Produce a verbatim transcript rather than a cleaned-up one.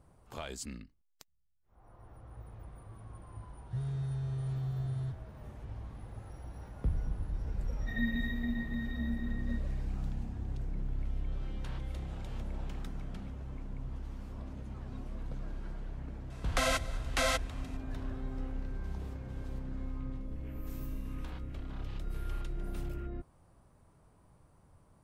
Preisen.